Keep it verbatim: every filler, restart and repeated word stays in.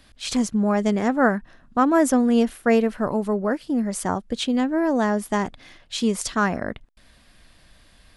She does more than ever. Mama is only afraid of her overworking herself, but she never allows that she is tired.